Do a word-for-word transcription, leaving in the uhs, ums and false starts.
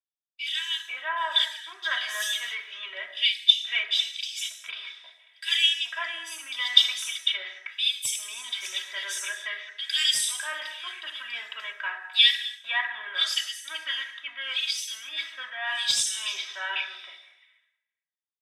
Era, era una din acele zile reci și triste, în care inimile se chircesc, mințile se răzvrătesc, în care sufletul e întunecat, iar mâna nu se deschide nici să dea, nici să ajute.